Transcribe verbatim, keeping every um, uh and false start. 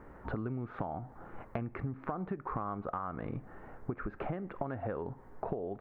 to Limousin and confronted Cram's army, which was camped on a hill called